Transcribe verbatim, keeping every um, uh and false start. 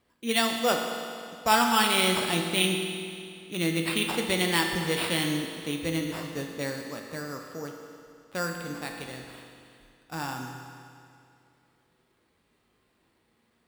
You know, look, bottom line is, I think, you know, the Chiefs have been in that position. They've been in, this is the, their, what, third or fourth, third consecutive. Um,